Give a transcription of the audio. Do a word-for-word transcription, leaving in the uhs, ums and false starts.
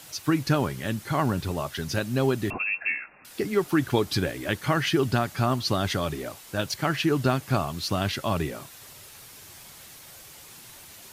Free towing and car rental options at no addition. Get your free quote today at carshield.com slash audio. That's carshield.com slash audio.